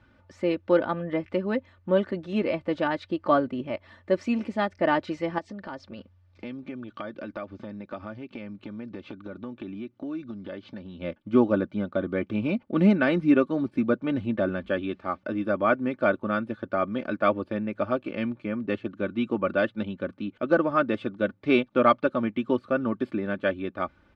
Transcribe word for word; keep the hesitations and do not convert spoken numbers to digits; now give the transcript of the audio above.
से पुरअमन रहते हुए मुल्क गिर एहतजाज की कॉल दी है। तफसील के साथ कराची से हसन कासमी। एम के एम के कायद अल्ताफ हुसैन ने कहा है कि एम के एम में दहशतगर्दों के लिए कोई गुंजाइश नहीं है। जो गलतियां कर बैठे हैं उन्हें नाइन जीरो को मुसीबत में नहीं डालना चाहिए था। अजीजाबाद में कारकुनान से खिताब में अल्ताफ हुसैन ने कहा कि एम के एम दहशतगर्दी को बर्दाश्त नहीं करती। अगर वहां दहशतगर्द थे तो राब्ता कमेटी को उसका नोटिस लेना चाहिए था।